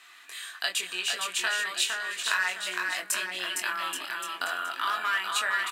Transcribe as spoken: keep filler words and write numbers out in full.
a traditional, a traditional church. church. I've been I've attending um, uh, online church